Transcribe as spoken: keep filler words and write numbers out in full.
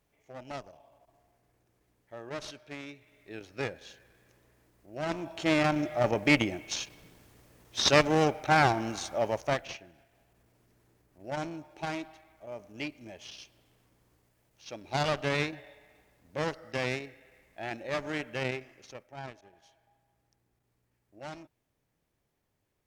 for a mother. Her recipe is this: one can of obedience, several pounds of affection, one pint of neatness, some holiday, birthday, and everyday surprises. One